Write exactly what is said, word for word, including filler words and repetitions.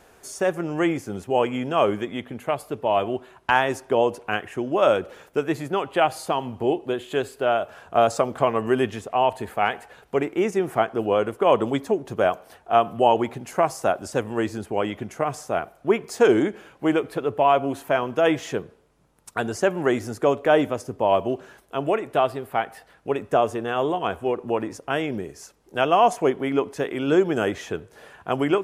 Seven reasons why you know that you can trust the Bible as God's actual word. That this is not just some book that's just uh, uh, some kind of religious artifact, but it is in fact the word of God. And we talked about um, why we can trust that, the seven reasons why you can trust that. Week two, we looked at the Bible's foundation and the seven reasons God gave us the Bible and what it does, in fact, what it does in our life, what, what its aim is. Now, last week we looked at illumination, and we looked